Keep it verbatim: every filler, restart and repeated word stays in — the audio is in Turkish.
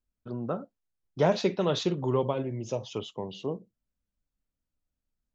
gerçekten aşırı global bir mizah söz konusu.